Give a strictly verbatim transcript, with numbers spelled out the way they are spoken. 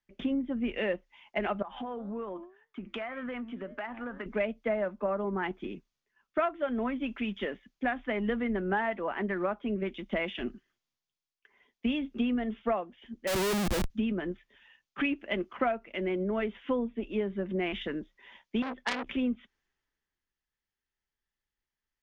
kings of the earth and of the whole world, to gather them to the battle of the great day of God Almighty. Frogs are noisy creatures, plus they live in the mud or under rotting vegetation. These demon frogs, they're really just demons, creep and croak, and their noise fills the ears of nations. These unclean